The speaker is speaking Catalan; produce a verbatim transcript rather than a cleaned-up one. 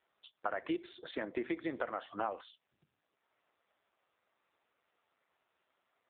per equips científics internacionals.